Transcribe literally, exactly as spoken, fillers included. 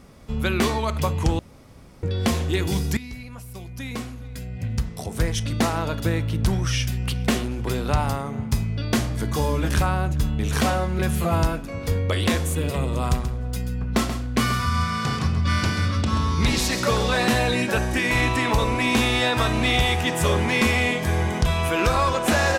ולא רק בקור יהודי מסורתי חובש כיפה רק בקידוש כי אין ברירה וכל אחד נלחם לבד ביצר הרע מי שקורא לי דתי תימהוני ימני קיצוני ולא רוצה